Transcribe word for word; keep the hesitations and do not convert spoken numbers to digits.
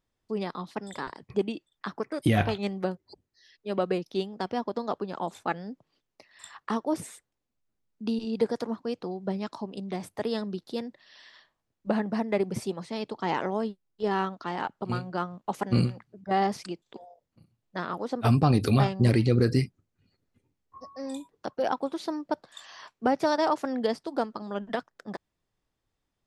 punya oven Kak. Jadi aku tuh Ya, pengen banget nyoba baking, tapi aku tuh nggak punya oven. Aku s- di dekat rumahku itu banyak home industry yang bikin bahan-bahan dari besi. Maksudnya itu kayak loyang, kayak hmm, pemanggang oven hmm, gas gitu. Nah, aku sempet gampang itu mah pengen, nyarinya berarti. mm, tapi aku tuh sempet baca katanya oven gas tuh gampang meledak. Enggak,